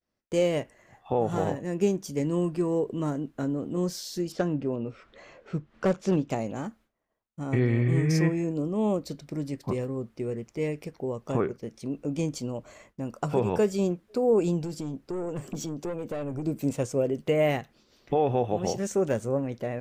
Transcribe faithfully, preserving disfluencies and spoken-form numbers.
で、ほうはい、ほ現地で農業、まあ、あの、農水産業のふ復活みたいな、う。あの、うん、そうええいうののちょっとプロジェクトは、やろうって言われて、結構若いはい、子たち、現地のなんかアフリカほうほう。人とインド人と何人とみたいなグループに誘われて、ほうほうほう面白ほそうだぞみたいな。